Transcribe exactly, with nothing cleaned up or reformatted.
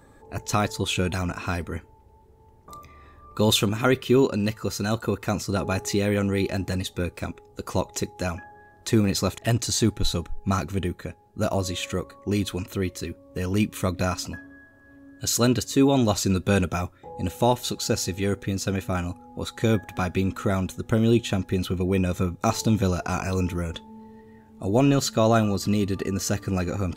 a title showdown at Highbury. Goals from Harry Kewell and Nicholas Anelka were cancelled out by Thierry Henry and Dennis Bergkamp. The clock ticked down. Two minutes left. Enter super sub Mark Viduka. The Aussie struck. Leeds won three two. They leapfrogged Arsenal. A slender two one loss in the Bernabeu in a fourth successive European semi-final was curbed by being crowned the Premier League champions with a win over Aston Villa at Elland Road. A one nil scoreline was needed in the second leg at home